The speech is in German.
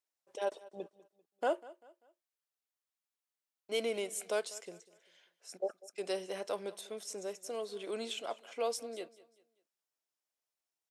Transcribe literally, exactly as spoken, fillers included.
Der hat mit. Hä? Nee, nee, nee, das ist ein deutsches Kind. Das ist ein deutsches Kind. Der, der hat auch mit fünfzehn, sechzehn oder so die Uni schon abgeschlossen. Jetzt,